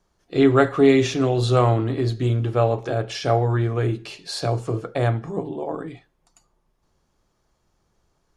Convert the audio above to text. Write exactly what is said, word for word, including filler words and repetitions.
A recreational zone is being developed at Showery Lake south of Ambro Lorrie.